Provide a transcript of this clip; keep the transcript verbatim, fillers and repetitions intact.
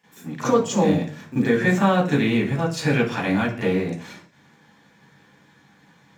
그러니까 그렇죠. 예. 근데 회사들이 회사채를 발행할 때